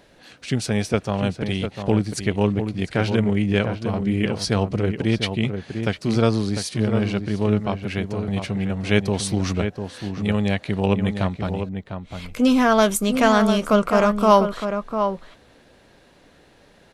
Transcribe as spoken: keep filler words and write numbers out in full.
S čím sa nestretávame pri politickej voľbe, kde každému ide o to, aby obsiahol prvé priečky, tak tu zrazu zistujeme, že pri voľbe pápeža je to o niečom inom, že je to o službe, nie o nejakej volebnej kampani. Kniha ale vznikala niekoľko rokov.